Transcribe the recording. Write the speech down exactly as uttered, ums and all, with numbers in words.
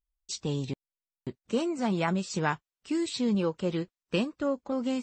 している。現在八女市は九州における伝統工芸